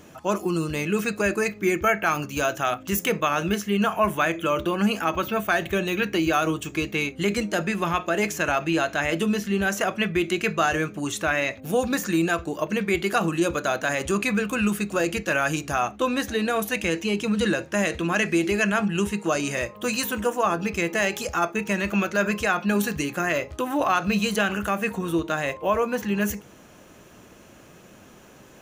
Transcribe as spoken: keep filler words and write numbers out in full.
और उन्होंने लूफी क्वाई को एक पेड़ पर टांग दिया था, जिसके बाद में सेलिना और व्हाइट लॉर्ड दोनों ही आपस में फाइट करने के लिए तैयार हो चुके थे। लेकिन तभी वहाँ पर एक शराबी आता है जो मिस सेलिना से अपने बेटे के बारे में पूछता है। वो मिस सेलिना को अपने बेटे का हुलिया बताता है जो कि बिल्कुल लूफी क्वाई की तरह ही था। तो मिस सेलिना उससे कहती है कि मुझे लगता है तुम्हारे बेटे का नाम लूफी क्वाई है। तो ये सुनकर वो आदमी कहता है कि आपके कहने का मतलब है कि आपने उसे देखा है। तो वो आदमी ये जानकर काफी खुश होता है और वो मिस सेलिना से